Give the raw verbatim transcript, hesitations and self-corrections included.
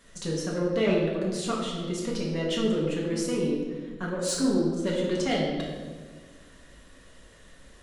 Ministers have ordained what instruction it is fitting their children should receive, and what schools they should attend.